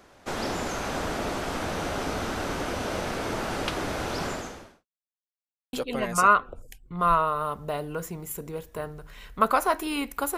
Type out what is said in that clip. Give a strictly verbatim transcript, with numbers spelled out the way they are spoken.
Film, Giapponese. ma, ma bello, sì, mi sto divertendo. Ma cosa ti, cosa